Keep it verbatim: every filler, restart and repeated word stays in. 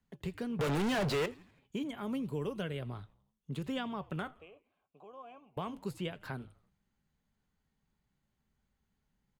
ᱴᱷᱤᱠᱟᱹᱱ ᱵᱟᱹᱱᱩᱧᱟ ᱡᱮ ᱤᱧ ᱟᱢᱤᱧ ᱜᱚᱲᱚ ᱫᱟᱲᱮᱭᱟᱢᱟ ᱡᱩᱫᱤ ᱟᱢ ᱟᱯᱱᱟᱨ ᱛᱮ ᱜᱚᱲᱚ ᱮᱢ ᱵᱟᱢ ᱠᱩᱥᱤᱭᱟᱜ ᱠᱷᱟᱱ।